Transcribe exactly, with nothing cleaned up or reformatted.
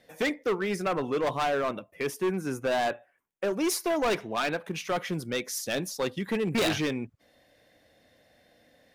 I think the reason I'm a little higher on the Pistons is that at least their like lineup constructions make sense. Like you can envision. Yeah.